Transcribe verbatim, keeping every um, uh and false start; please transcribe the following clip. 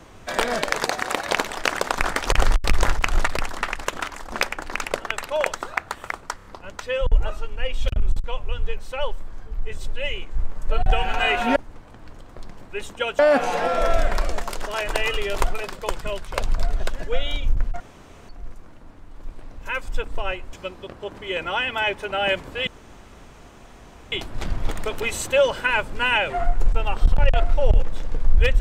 And of course, until as a nation Scotland itself is free from domination, this judgment by an alien political culture, we have to fight the put me in. I am out and I am free. But we still have now, from a higher court,